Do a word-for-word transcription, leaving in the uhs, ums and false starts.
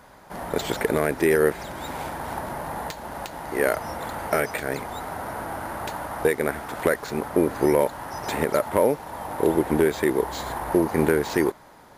let's just get an idea of, yeah, okay, they're going to have to flex an awful lot to hit that pole. All we can do is see what's all we can do is see what